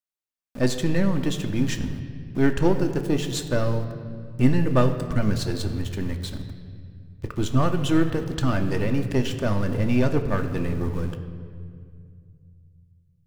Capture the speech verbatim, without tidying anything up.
As to narrow distribution, we are told that the fishes fell in and about the premises of Mister Nixon. It was not observed at the time that any fish fell in any other part of the neighborhood.